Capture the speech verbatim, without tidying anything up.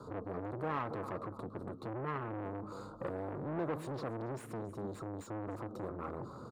proprio allargato, fa tutti i prodotti a mano, eh, un negozio diciamo di vestiti su misura fatti a mano.